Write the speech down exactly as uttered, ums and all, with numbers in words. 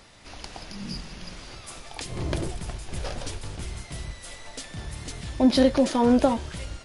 On dirait qu'on fait en même temps.